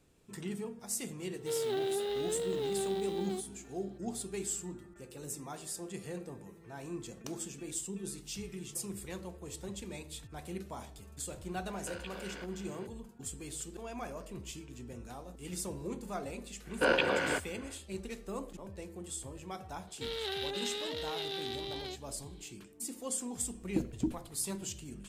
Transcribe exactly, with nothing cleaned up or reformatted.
Incrível, a cerneira desse urso, o urso do início é o Melursus, ou urso beiçudo, e aquelas imagens são de Ranthambore, na Índia. Ursos beiçudos e tigres se enfrentam constantemente naquele parque. Isso aqui nada mais é que uma questão de ângulo. O urso beiçudo não é maior que um tigre de Bengala. Eles são muito valentes, principalmente as fêmeas, entretanto, não têm condições de matar tigres. Podem espantar, dependendo da motivação do tigre. E se fosse um urso preto de quatrocentos quilos?